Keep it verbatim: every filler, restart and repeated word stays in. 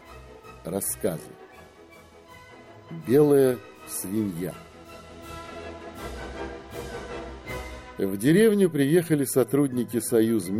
Рассказы. Белая свинья. В деревню приехали сотрудники Союза